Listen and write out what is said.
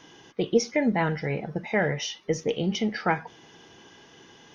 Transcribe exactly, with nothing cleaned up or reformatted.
The eastern boundary of the parish is the ancient track.